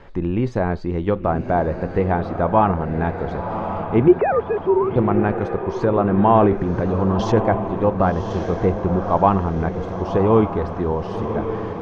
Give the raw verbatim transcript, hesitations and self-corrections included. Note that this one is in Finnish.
lisää siihen jotain päälle, että tehdään sitä vanhan näköistä. Ei mikään ole sen surullisemman näköistä kuin sellainen maalipinta, johon on sökätty jotain, että se on tehty mukaan vanhan näköistä, kun se ei oikeasti ole sitä.